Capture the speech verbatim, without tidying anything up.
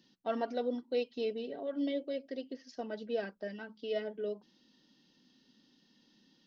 और मतलब उनको एक ये भी, और मेरे को एक तरीके से समझ भी आता है ना कि यार लोग